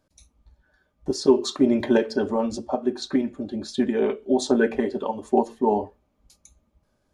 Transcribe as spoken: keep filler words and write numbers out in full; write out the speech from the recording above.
The Silk Screening Collective runs a public screen printing studio also located on the fourth floor.